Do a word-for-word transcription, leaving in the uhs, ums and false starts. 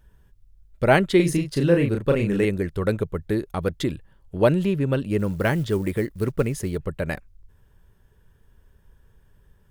Franchise சில்லறை விற்பனை நிலையங்கள் தொடங்கப்பட்டு, அவற்றில் ஒன்லி விமல் எனும் பிராண்ட் ஜவுளிகள் விற்பனை செய்யப்பட்டன.